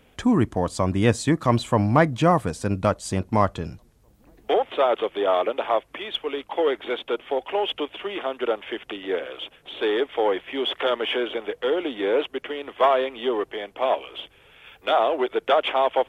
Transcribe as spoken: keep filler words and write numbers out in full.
Two reports on the issue comes from Mike Jarvis in Dutch Saint Martin. Both sides of the island have peacefully coexisted for close to three hundred fifty years, save for a few skirmishes in the early years between vying European powers. Now, with the Dutch half of